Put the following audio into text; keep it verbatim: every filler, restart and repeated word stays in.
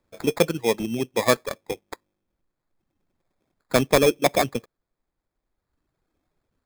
applicable هو بيموت بهارت اتاك. كان طالب لك ان